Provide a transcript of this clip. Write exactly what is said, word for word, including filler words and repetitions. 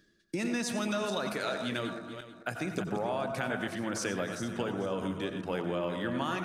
In this one, though, like, uh, you know, I think the broad kind of, if you want to say, like, who played well, who didn't play well, your mind